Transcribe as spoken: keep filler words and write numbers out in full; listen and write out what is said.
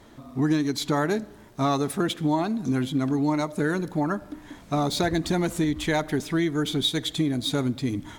We're going to get started. Uh, the first one, and there's number one up there in the corner, uh, Second Timothy chapter three, verses sixteen and seventeen.